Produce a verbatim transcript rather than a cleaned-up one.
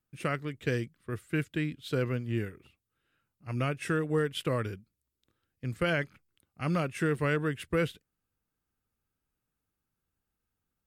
chocolate cake for fifty-seven years. I'm not sure where it started. In fact, I'm not sure if I ever expressed